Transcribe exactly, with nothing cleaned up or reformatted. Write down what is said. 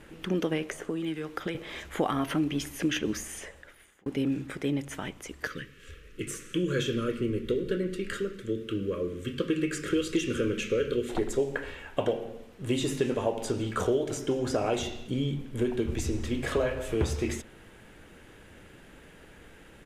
die unterwegs, die ihnen wirklich von Anfang bis zum Schluss von, dem, von diesen zwei Zyklen. Jetzt, du hast eine eigene Methode entwickelt, wo du auch Weiterbildungskurs gibst. Wir kommen später auf dich zurück. Aber wie ist es denn überhaupt so weit gekommen, dass du sagst, ich will etwas entwickeln für das Textil?